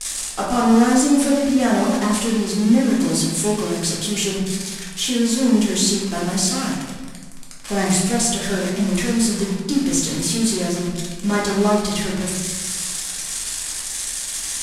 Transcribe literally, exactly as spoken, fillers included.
Upon rising from the piano after these miracles of vocal execution, she resumed her seat by my side. When I expressed to her, in terms of the deepest enthusiasm, my delight at her performance,